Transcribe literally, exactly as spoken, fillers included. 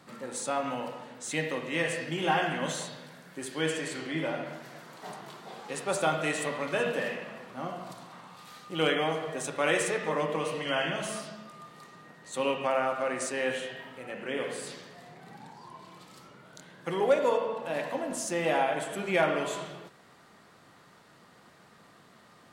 el Salmo ciento diez, mil años después de su vida, es bastante sorprendente, ¿no? Y luego desaparece por otros mil años, solo para aparecer en Hebreos. Pero luego eh, comencé a estudiar los